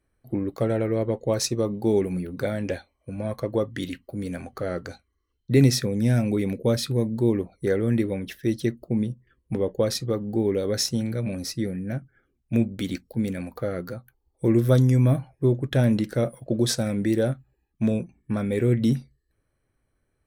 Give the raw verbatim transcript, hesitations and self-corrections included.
ku lukalala lw'abakwasi ba ggoolo mu Uganda omwaka gwa bbiri kkumi na mukaaga. Dennis Onyango ye mukwasi wa ggoolo yalondebwa mu kifo eky'ekkumi mu bakwasi ba ggoolo abasinga mu nsi yonna mu bbiri kkumi na mukaaga oluvannyuma lw'okutandika okugusambira mu Mamelodi